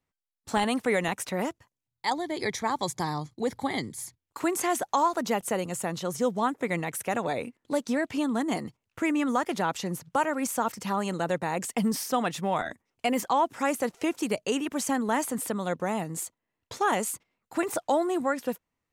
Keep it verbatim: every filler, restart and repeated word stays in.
Planning for your next trip? Elevate your travel style with Quince. Quince has all the jet-setting essentials you'll want for your next getaway, like European linen, premium luggage options, buttery soft Italian leather bags, and so much more. And is all priced at fifty to eighty percent less than similar brands. Plus, Quince only works with